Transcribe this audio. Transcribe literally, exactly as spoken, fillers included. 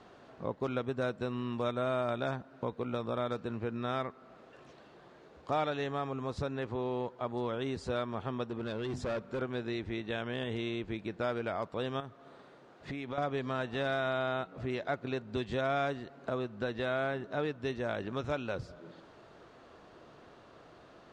وكل بدعة ضلالة وكل ضلالة في النار. قال الإمام المصنف أبو عيسى محمد بن عيسى الترمذي في جامعه في كتاب الأطعمة في باب ما جاء في أكل الدجاج أو الدجاج أو الدجاج مثلث.